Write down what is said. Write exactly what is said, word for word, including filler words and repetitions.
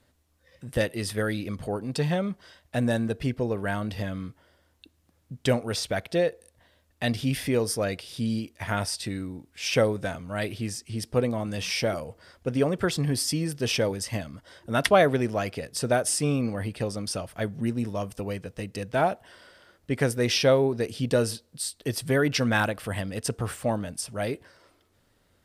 that is very important to him, and then the people around him don't respect it, and he feels like he has to show them, right? He's he's putting on this show, but the only person who sees the show is him, and that's why I really like it. So that scene where he kills himself, I really loved the way that they did that, because they show that he does, it's very dramatic for him. It's a performance, right?